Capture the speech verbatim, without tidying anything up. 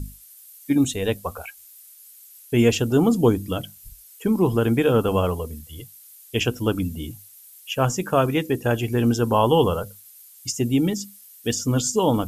Gülümseyerek bakar. Ve yaşadığımız boyutlar, tüm ruhların bir arada var olabildiği, yaşatılabildiği, şahsi kabiliyet ve tercihlerimize bağlı olarak istediğimiz ve sınırsız olana